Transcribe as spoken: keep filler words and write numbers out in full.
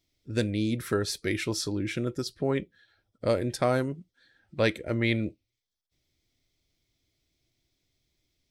the need for a spatial solution at this point uh, in time. Like, I mean,